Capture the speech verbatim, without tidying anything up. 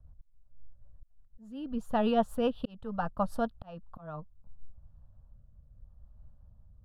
যি বিচাৰি আছে সেইটো বাকচত টাইপ কৰক